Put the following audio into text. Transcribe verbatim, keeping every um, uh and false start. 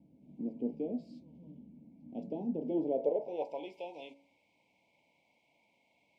Los torteos. Ahí está, torteamos a la torreta, ya está lista. Ahí